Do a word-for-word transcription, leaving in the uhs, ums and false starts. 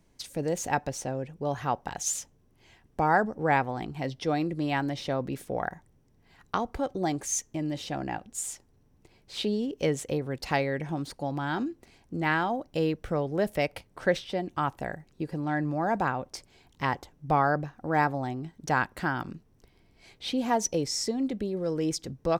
for this episode will help us. Barb Raveling has joined me on the show before. I'll put links in the show notes. She is a retired homeschool mom, now a prolific Christian author you can learn more about at barb raveling dot com. She has a soon-to-be-released book